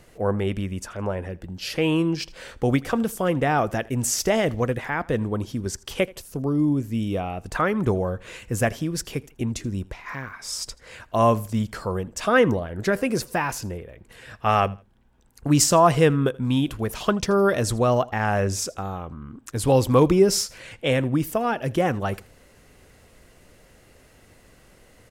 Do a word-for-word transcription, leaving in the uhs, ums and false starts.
Or maybe the timeline had been changed. But we come to find out that instead what had happened when he was kicked through the uh, the time door is that he was kicked into the past of the current timeline, which I think is fascinating. Uh, we saw him meet with Hunter as well as um, as well as Mobius, and we thought, again, like,